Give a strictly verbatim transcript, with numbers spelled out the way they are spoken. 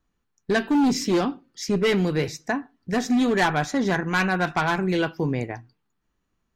La comissió, si bé modesta, deslliurava sa germana de pagar-li la fumera.